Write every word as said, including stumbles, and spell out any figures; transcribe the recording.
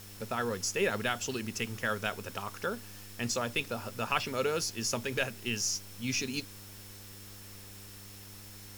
the thyroid state, I would absolutely be taking care of that with a doctor. And so I think the the Hashimoto's is something that is you should eat